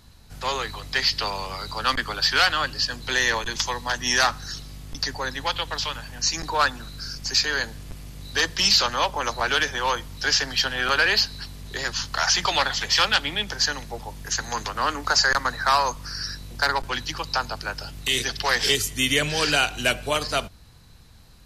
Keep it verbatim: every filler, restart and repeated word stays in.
todo el contexto económico de la ciudad, ¿no? El desempleo, la informalidad, y que cuarenta y cuatro personas en cinco años se lleven de piso, ¿no? Con los valores de hoy, trece millones de dólares, eh, así como reflexión, a mí me impresiona un poco ese mundo, ¿no? Nunca se había manejado en cargos políticos tanta plata. Es, y después... Es, diríamos, la, la cuarta...